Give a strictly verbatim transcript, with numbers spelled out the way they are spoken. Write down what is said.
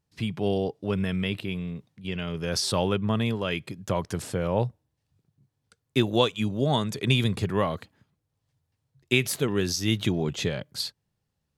people when they're making, you know, their solid money, like Doctor Phil, it, what you want, and even Kid Rock, it's the residual checks.